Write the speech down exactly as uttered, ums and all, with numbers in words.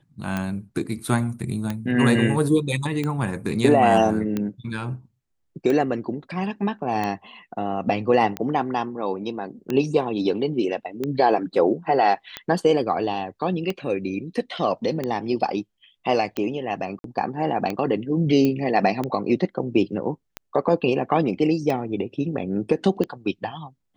là tự kinh doanh, tự kinh doanh lúc đấy cũng có Ừm, duyên đến đấy chứ không phải là tự kiểu nhiên là mà đâu. kiểu là mình cũng khá thắc mắc là ờ, bạn cô làm cũng 5 năm rồi, nhưng mà lý do gì dẫn đến việc là bạn muốn ra làm chủ, hay là nó sẽ là gọi là có những cái thời điểm thích hợp để mình làm như vậy, hay là kiểu như là bạn cũng cảm thấy là bạn có định hướng riêng, hay là bạn không còn yêu thích công việc nữa, có có nghĩa là có những cái lý do gì để khiến bạn kết thúc cái công việc đó không?